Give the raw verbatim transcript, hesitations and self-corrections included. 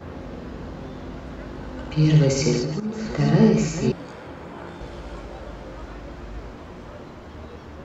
Первый сезон, вторая серия.